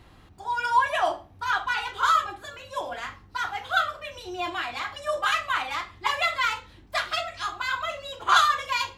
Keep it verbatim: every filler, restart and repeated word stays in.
กูรู้อยู่ต่อไปพ่อมันจะไม่อยู่แล้วต่อไปพ่อมันก็ไม่มีเมียใหม่แล้วก็อยู่บ้านใหม่แล้วแล้วยังไงจะให้มันออกมาไม่มีพ่อหรือไง